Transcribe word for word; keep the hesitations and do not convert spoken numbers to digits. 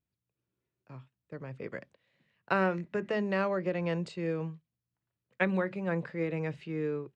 Oh, they're my favorite. Um, but then now we're getting into I'm working on creating a few